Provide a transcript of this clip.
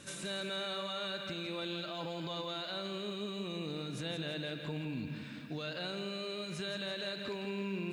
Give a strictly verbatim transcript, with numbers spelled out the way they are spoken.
السماوات والأرض وأنزل لكم وأنزل لكم